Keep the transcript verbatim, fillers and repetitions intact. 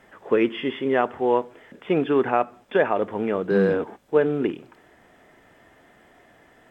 回去新加坡庆祝他最好的朋友的婚礼。